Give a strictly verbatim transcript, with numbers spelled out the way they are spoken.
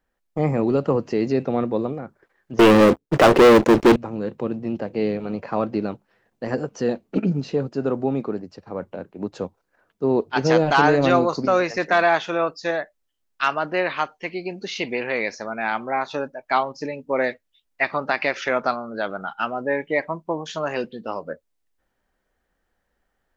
হ্যাঁ হ্যাঁ, ওগুলো তো হচ্ছে। এই যে তোমার বললাম না যে কালকে তো পেট ভাঙলো, এর পরের দিন তাকে মানে খাবার দিলাম, দেখা যাচ্ছে সে হচ্ছে ধরো বমি করে দিচ্ছে খাবারটা আর কি, বুঝছো? তো আচ্ছা, এভাবে তার আসলে যে মানে অবস্থা খুবই হয়েছে টেনশন। তারা আসলে হচ্ছে আমাদের হাত থেকে কিন্তু সে বের হয়ে গেছে, মানে আমরা আসলে কাউন্সিলিং করে এখন তাকে আর ফেরত আনানো যাবে না, আমাদেরকে এখন প্রফেশনাল হেল্প নিতে হবে।